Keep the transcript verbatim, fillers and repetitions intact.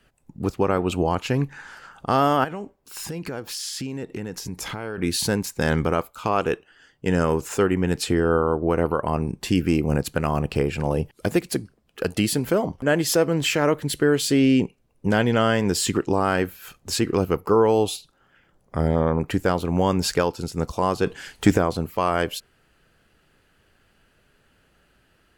with what I was watching. Uh, I don't think I've seen it in its entirety since then, but I've caught it, you know, thirty minutes here or whatever on T V when it's been on occasionally. I think it's a, a decent film. ninety-seven, Shadow Conspiracy. ninety-nine, The Secret Life, The Secret Life of Girls. Um, two thousand one, The Skeletons in the Closet. two thousand five,